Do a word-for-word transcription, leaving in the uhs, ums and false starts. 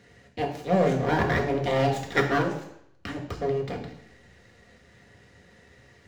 If you were an engaged couple, included.